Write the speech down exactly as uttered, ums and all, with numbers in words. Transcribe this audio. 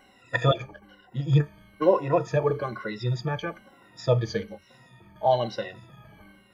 I feel like you, you know you know what set would have gone crazy in this matchup? Sub disable. All I'm saying.